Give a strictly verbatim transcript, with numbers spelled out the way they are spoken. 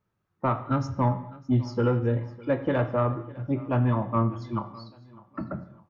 Par instants, il se levait, claquait la table, réclamait enfin du silence.